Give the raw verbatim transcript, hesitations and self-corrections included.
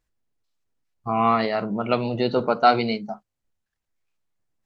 हाँ यार, मतलब मुझे तो पता भी नहीं था।